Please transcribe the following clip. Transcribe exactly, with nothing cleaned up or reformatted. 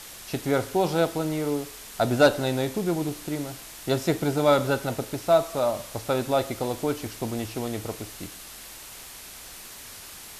Четверг тоже я планирую. Обязательно и на ютубе будут стримы. Я всех призываю обязательно подписаться, поставить лайк и колокольчик, чтобы ничего не пропустить.